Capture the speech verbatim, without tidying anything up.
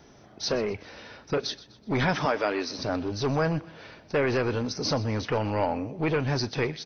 say that we have high values and standards, and when there is evidence that something has gone wrong, we don't hesitate